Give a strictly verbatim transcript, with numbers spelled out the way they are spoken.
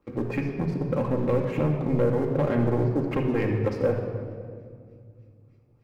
Nepotismus ist auch in Deutschland und Europa ein großes Problem, das F